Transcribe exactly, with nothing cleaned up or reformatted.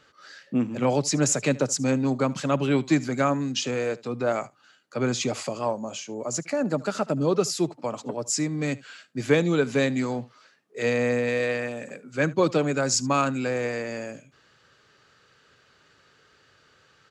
לא רוצים לסכן את עצמנו, גם מבחינה בריאותית, וגם שאתה יודע, קבל איזושהי הפרה או משהו. אז זה כן, גם ככה אתה מאוד עסוק פה, אנחנו רצים מווניו לווניו, ואין פה יותר מדי זמן ל...